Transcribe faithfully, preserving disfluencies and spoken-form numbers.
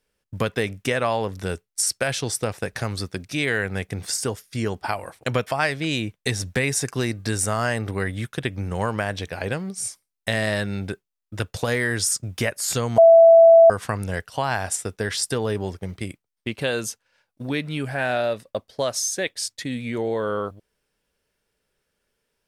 but they get all of the special stuff that comes with the gear and they can still feel powerful. But five E is basically designed where you could ignore magic items and the players get so much from their class that they're still able to compete. Because when you have a plus six to your